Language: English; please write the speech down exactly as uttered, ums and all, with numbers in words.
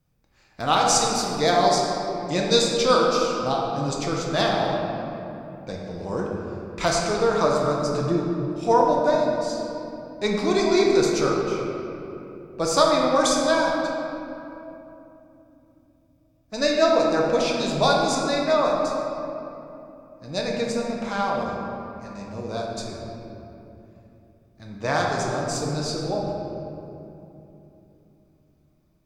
And I've seen some gals in this church, not in this church now, thank the Lord, pester their husbands to do horrible things, including leave this church. But some even worse than that. And they know it. They're pushing his buttons and they know it. And then it gives them the power, and they know that too. And that is an unsubmissive woman.